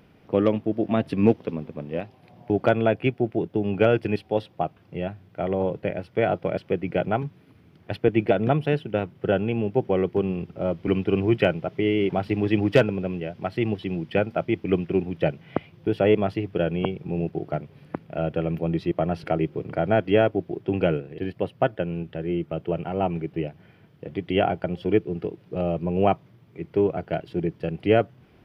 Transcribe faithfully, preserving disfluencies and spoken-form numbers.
golong pupuk majemuk teman-teman ya, bukan lagi pupuk tunggal jenis fosfat ya. Kalau T S P atau S P tiga puluh enam, S P tiga puluh enam saya sudah berani mupuk walaupun uh, belum turun hujan, tapi masih musim hujan teman-teman ya, masih musim hujan tapi belum turun hujan, itu saya masih berani memupukkan uh, dalam kondisi panas sekalipun, karena dia pupuk tunggal jenis fosfat dan dari batuan alam gitu ya. Jadi dia akan sulit untuk uh, menguap, itu agak sulit, dan dia